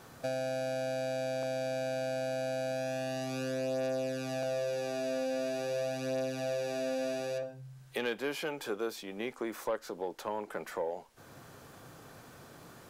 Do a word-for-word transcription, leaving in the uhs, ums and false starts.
In addition to this uniquely flexible tone control,